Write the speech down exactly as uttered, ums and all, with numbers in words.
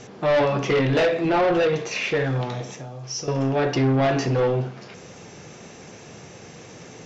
Oh, okay. Let now let me share myself. So, what do you want to know?